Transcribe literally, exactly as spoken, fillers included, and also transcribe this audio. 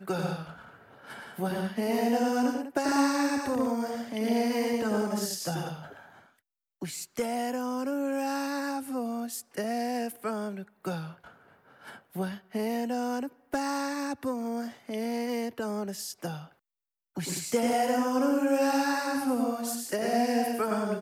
Go. One hand on the Bible, one hand on the star. We stared on arrival, stared from the go. One hand on the Bible, one hand on the star. We stared on arrival, stared from the